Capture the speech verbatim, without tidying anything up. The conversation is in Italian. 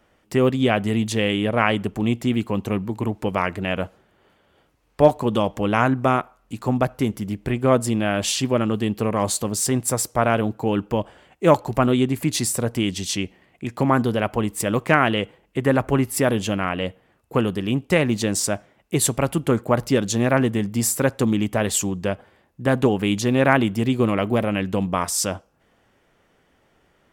Teoria dirige i raid punitivi contro il gruppo Wagner. Poco dopo l'alba, i combattenti di Prigozhin scivolano dentro Rostov senza sparare un colpo e occupano gli edifici strategici, il comando della polizia locale e della polizia regionale, quello dell'intelligence e soprattutto il quartier generale del distretto militare sud, da dove i generali dirigono la guerra nel Donbass.